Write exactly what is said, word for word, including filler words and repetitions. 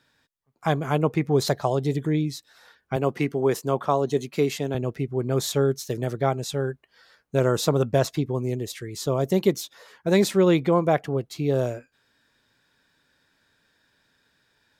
I'm, I know people with psychology degrees. I know people with no college education. I know people with no certs. They've never gotten a cert that are some of the best people in the industry. So I think it's, I think it's really going back to what Tia